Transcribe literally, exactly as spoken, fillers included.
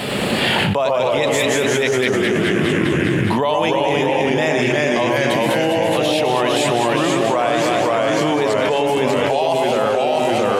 but against the victory, growing in many of full assurance through Christ, who is both author